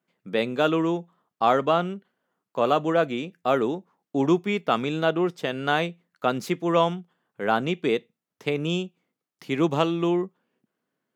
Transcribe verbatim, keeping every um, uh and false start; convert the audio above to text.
Bengaluru, urban, কলাবুৰাগী আৰু উডুপি, তামিলনাডুৰ চেন্নাই, কাঞ্চীপুৰম, ৰাণীপেট, থেনি, থিৰুভাল্লুৰ